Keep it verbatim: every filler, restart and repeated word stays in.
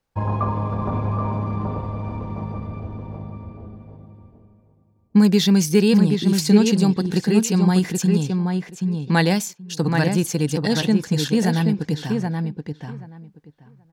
Мы бежим из деревни, Мы бежим и всю ночь идем под прикрытием моих теней, моих теней, молясь, чтобы гвардейцы леди Эшлинг не шли за нами по пятам.